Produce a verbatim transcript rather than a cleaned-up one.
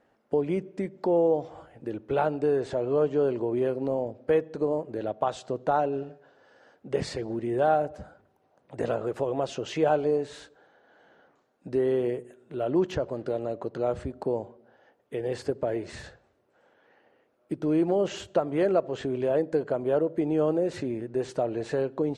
político del plan de desarrollo del gobierno Petro, de la paz total, de seguridad, de las reformas sociales, de la lucha contra el narcotráfico en este país. Y tuvimos también la posibilidad de intercambiar opiniones y de establecer coincidencias